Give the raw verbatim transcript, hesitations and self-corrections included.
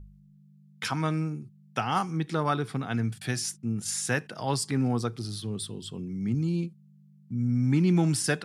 kann man da mittlerweile von einem festen Set ausgehen, wo man sagt, das ist so, so, so ein Mini, Minimum-Set